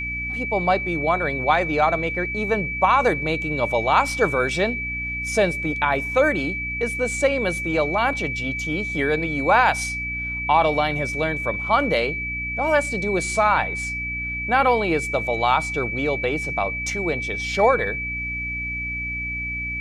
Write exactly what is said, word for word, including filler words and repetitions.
People might be wondering why the automaker even bothered making a Veloster version, since the i thirty is the same as the Elantra G T here in the U S. Autoline has learned from Hyundai, it all has to do with size. Not only is the Veloster wheelbase about two inches shorter,